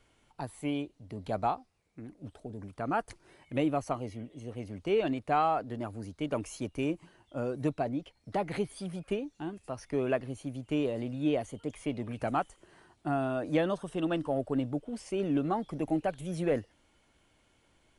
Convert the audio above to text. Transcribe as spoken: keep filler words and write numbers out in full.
assez de GABA hein, ou trop de glutamate, eh bien, il va s'en résulter un état de nervosité, d'anxiété, euh, de panique, d'agressivité, hein, parce que l'agressivité elle est liée à cet excès de glutamate. Euh, il y a un autre phénomène qu'on reconnaît beaucoup, c'est le manque de contact visuel.